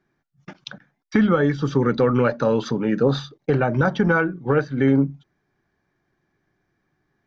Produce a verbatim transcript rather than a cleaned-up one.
Silva hizo su retorno a Estados Unidos en la National Wrestling Federation.